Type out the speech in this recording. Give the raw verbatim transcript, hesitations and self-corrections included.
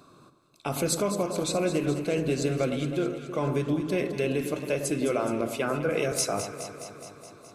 Affrescò quattro sale dell'Hôtel des Invalides con vedute delle fortezze di Olanda, Fiandre e Alsazia.